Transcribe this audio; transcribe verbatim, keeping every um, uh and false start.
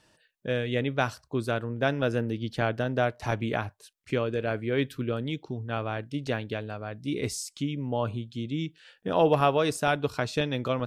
یعنی وقت گذروندن و زندگی کردن در طبیعت، پیاده روی‌های طولانی، کوهنوردی، جنگل نوردی، اسکی، ماهیگیری، آب و هوای سرد و خشن، انگار